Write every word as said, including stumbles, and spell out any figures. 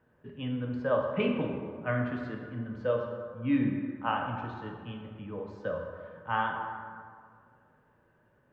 in themselves. People are interested in themselves. You are interested in yourself. Uh,